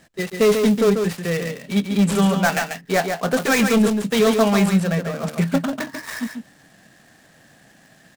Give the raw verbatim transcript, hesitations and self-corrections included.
で精神統一して依存なんかいや私は依存です。ちょっと洋さんは依存じゃないと思いますけど